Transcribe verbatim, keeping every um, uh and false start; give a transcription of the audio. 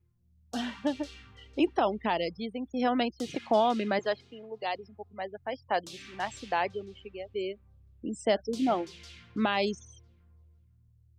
Então, cara, dizem que realmente se come, mas acho que em lugares um pouco mais afastados. Assim, na cidade eu não cheguei a ver insetos, não. Mas